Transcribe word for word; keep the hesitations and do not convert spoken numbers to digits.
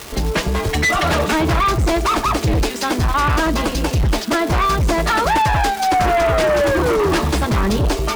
My dog says you Sanani. My dog said oh Sanani.